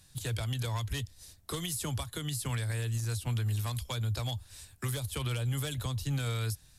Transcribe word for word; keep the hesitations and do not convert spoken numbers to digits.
qui a permis de rappeler commission par commission les réalisations deux mille vingt-trois et notamment l'ouverture de la nouvelle cantine